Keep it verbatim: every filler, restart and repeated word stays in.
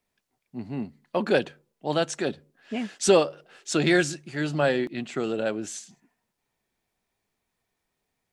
Mm-hmm. Oh, good. Well, that's good. Yeah. So, so here's, here's my intro that I was